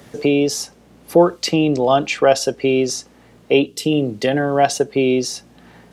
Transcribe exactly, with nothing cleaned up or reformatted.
recipes, fourteen lunch recipes, eighteen dinner recipes,